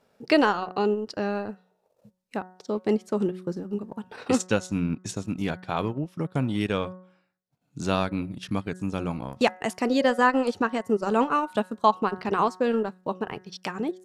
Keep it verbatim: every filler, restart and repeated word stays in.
Genau und, äh, ja, so bin ich zur Hundefriseurin geworden. Ist das 'n ist das 'n IHK-Beruf oder kann jeder sagen: „Ich mache jetzt 'n Salon auf“? Ja, es kann jeder sagen: „Ich mache jetzt 'n Salon auf.“ Dafür braucht man keine Ausbildung, dafür braucht man eigentlich gar nichts.